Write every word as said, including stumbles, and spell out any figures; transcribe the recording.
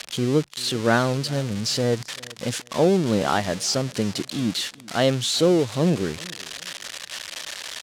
He looked around him and said, "If only I had something to eat. I am so hungry."